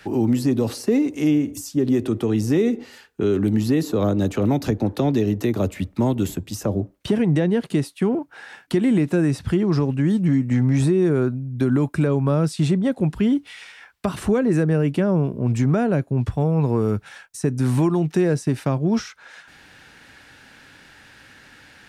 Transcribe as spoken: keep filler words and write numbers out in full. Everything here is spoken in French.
au musée d'Orsay. Et si elle y est autorisée, euh, le musée sera naturellement très content d'hériter gratuitement de ce Pissarro. Pierre, une dernière question. Quel est l'état d'esprit aujourd'hui du, du musée de l'Oklahoma ? Si j'ai bien compris, parfois les Américains ont, ont du mal à comprendre cette volonté assez farouche